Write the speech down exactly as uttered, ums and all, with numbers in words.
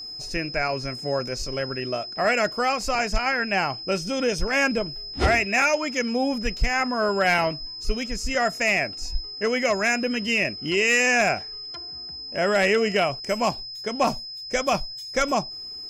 ten thousand for the celebrity luck. All right, our crowd size higher now. Let's do this random. All right, now we can move the camera around so we can see our fans. Here we go, random again. Yeah. All right, here we go. Come on, come on, come on, come on.